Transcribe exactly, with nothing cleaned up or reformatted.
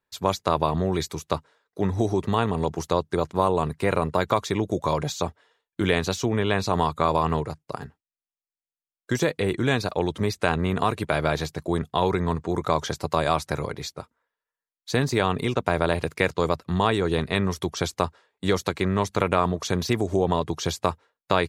vastaavaa mullistusta, kun huhut maailmanlopusta ottivat vallan kerran tai kaksi lukukaudessa, yleensä suunnilleen samaa kaavaa noudattaen. Kyse ei yleensä ollut mistään niin arkipäiväisestä kuin auringon purkauksesta tai asteroidista. Sen sijaan iltapäivälehdet kertoivat Maijojen ennustuksesta, jostakin Nostradamuksen sivuhuomautuksesta tai